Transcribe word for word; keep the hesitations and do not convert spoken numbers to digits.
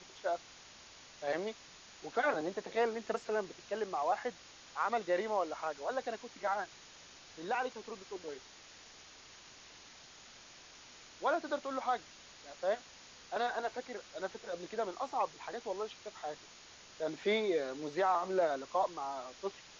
فاهمني؟ وفعلا انت تخيل ان انت مثلا بتتكلم مع واحد عمل جريمه ولا حاجه وقال لك انا كنت جعان، بالله عليك هترد تقول له ايه؟ ولا تقدر تقول له حاجه يعني فاهم؟ انا انا فاكر انا فاكر قبل كده من اصعب الحاجات والله شفتها في حياتي، كان في مذيعه عامله لقاء مع طفل